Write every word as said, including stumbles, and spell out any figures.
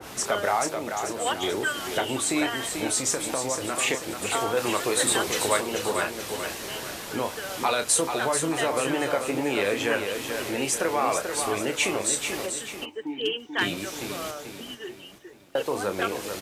brání tomu viru, tak musí, musí se vztahovat na všechny, bez ohledu na to, jestli jsou očkovaní nebo ne. No, ale co považuji za velmi negativní je, že ministr Válek svoji nečinnost této zemi